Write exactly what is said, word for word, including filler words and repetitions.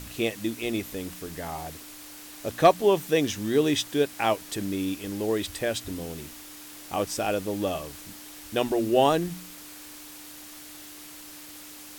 can't do anything for God. A couple of things really stood out to me in Lori's testimony outside of the love. Number one,